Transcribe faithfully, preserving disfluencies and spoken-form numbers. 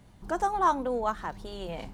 ก็ต้องลองดูอะค่ะพี่